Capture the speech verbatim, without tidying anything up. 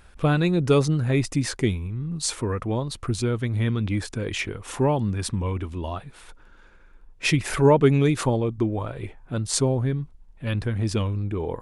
planning a dozen hasty schemes for at once preserving him and Eustacia from this mode of life, she throbbingly followed the way, and saw him enter his own door.